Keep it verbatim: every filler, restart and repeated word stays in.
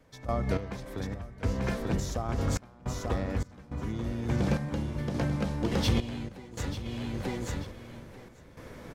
Stardust flame and socks gas green with Jeeves, Jeeves,